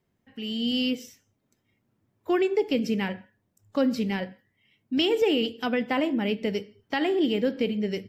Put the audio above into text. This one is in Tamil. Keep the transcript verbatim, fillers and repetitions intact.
ப்ளீஸ். குனிந்து கெஞ்சினாள், கொஞ்சினாள். மேஜையை அவள் தலை மறைத்தது. தலையில் ஏதோ தெரிந்தது.